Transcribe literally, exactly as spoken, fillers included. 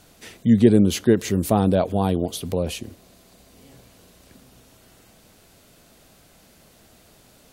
you get into Scripture and find out why He wants to bless you.